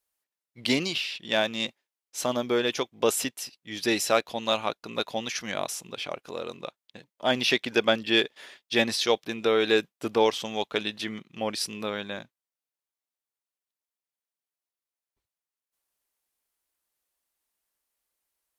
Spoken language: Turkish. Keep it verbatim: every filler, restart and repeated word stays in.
geniş. Yani sana böyle çok basit, yüzeysel konular hakkında konuşmuyor aslında şarkılarında. E, Aynı şekilde bence Janis Joplin de öyle, The Doors'un vokali, Jim Morrison da öyle.